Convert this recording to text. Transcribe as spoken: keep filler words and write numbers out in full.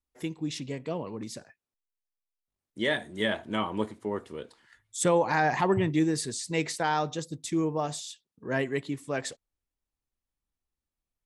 think we should get going. What do you say? Yeah, yeah. No, I'm looking forward to it. So uh, how we're going to do this is snake style, just the two of us, right? Ricky Flex.